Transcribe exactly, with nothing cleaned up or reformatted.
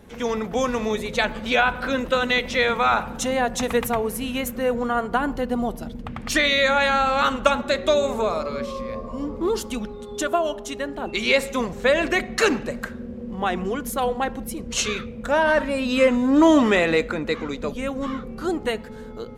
Un bun muzician, ia cântă-ne ceva. Ceea ce veți auzi este un andante de Mozart. Ce e aia andante, tovarășe? Nu știu, ceva occidental. Este un fel de cântec. Mai mult sau mai puțin. Și care e numele cântecului tău? E un cântec